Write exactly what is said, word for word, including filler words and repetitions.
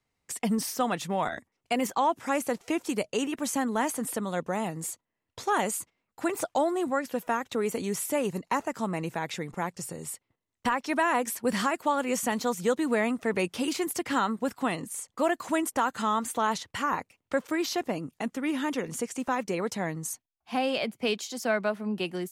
and so much more. And is all priced at fifty to eighty percent less than similar brands. Plus, Quince only works with factories that use safe and ethical manufacturing practices. Pack your bags with high-quality essentials you'll be wearing for vacations to come with Quince. Go to quince.com slash pack for free shipping and three sixty-five day returns. Hey, it's Paige DeSorbo from Giggly